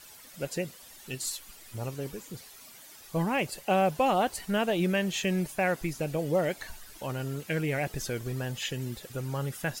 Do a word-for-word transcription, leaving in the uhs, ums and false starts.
that's it. It's none of their business. All right, uh, but now that you mentioned therapies that don't work, on an earlier episode we mentioned the manifesto